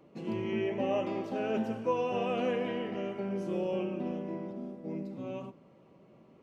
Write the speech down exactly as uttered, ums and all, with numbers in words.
Niemand hätte weinen sollen und hat